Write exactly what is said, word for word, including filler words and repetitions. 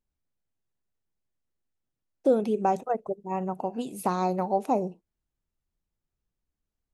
Thường thì bài thu hoạch của bà nó có bị dài, nó có phải